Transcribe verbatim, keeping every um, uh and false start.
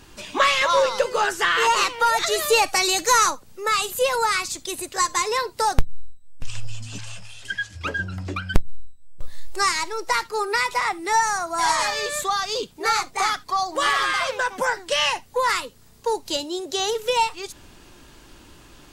Mas é oh. muito gozado. É, pode ser, tá legal? Mas eu acho que esse trabalhão todo... Ah, não tá com nada não. Ah. É isso aí, não nada. tá com Uai, nada. Mas por quê? Uai, porque ninguém vê. Isso.